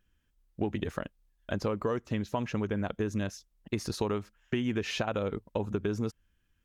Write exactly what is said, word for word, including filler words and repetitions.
will be different. And so a growth team's function within that business is to sort of be the shadow of the business.